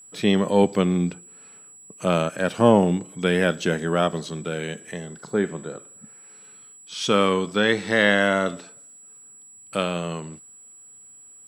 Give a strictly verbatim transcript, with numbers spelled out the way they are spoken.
team opened uh, at home. They had Jackie Robinson Day, and Cleveland did. So they had um,